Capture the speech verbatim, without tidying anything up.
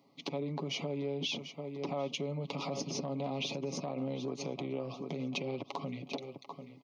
بزرگترین گشایش توجه متخصصان ارشد سرمایه‌گذاری را به این جلب کنید.